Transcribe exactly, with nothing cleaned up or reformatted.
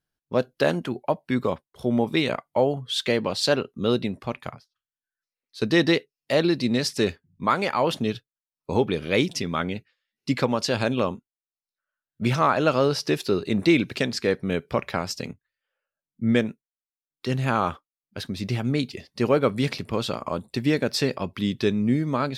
hvordan du opbygger, promoverer og skaber salg med din podcast. Så det er det, alle de næste mange afsnit, forhåbentlig rigtig mange, de kommer til at handle om. Vi har allerede stiftet en del bekendtskab med podcasting, men den her, hvad skal man sige, det her medie, det rykker virkelig på sig, og det virker til at blive den nye markeds,